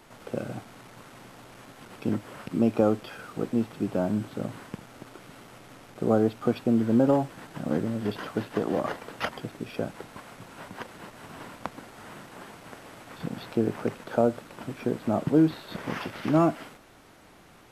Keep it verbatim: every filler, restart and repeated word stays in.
uh, you can make out what needs to be done. So the wire is pushed into the middle, and we're going to just twist it locked, twist it shut. So just give it a quick tug, make sure it's not loose, which it's not.